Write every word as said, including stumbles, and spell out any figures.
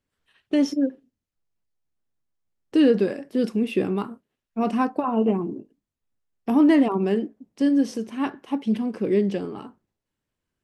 但是对对对，就是同学嘛，然后他挂了两门，然后那两门真的是他他平常可认真了。